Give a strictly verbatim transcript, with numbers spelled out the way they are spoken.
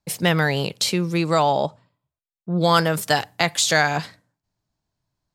memory to re-roll one of the extra